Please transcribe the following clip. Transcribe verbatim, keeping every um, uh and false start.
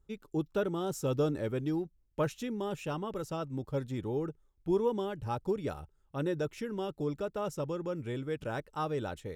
ઉત્તરમાં southern avenue, પશ્ચિમમાં Shyamaprasad Mukherjee road, પૂર્વમાં ઢાકુરિયા અને દક્ષિણમાં કોલકાતા સબઅર્બન રેલવે ટ્રેક આવેલા છે.